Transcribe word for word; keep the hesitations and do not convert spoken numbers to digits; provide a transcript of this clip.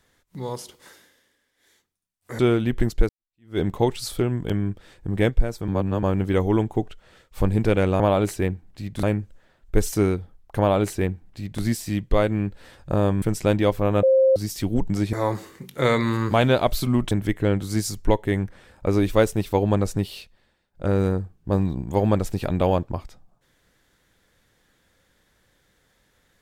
warst. Lieblingsperspektive im Coaches-Film, im, im Game Pass, wenn man mal eine Wiederholung guckt, von hinter der Line kann man alles sehen. Die Line, beste, kann man alles sehen. Die, du siehst die beiden ähm, Line, die aufeinander, du siehst die Routen sich ja, ähm, meine absolut entwickeln, du siehst das Blocking. Also ich weiß nicht, warum man das nicht, äh, man, warum man das nicht andauernd macht.